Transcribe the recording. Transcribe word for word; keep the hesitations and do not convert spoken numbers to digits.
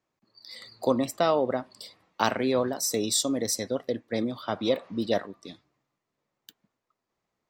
Con esta obra, Arriola se hizo merecedor del Premio Javier Villarrutia.